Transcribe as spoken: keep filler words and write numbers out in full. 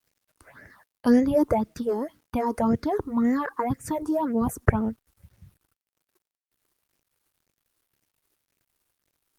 Earlier that year, their daughter Maya Alexandria was born.